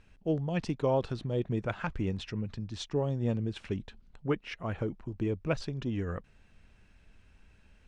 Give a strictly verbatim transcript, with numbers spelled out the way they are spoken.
Almighty God has made me the happy instrument in destroying the enemy's fleet, which I hope will be a blessing to Europe.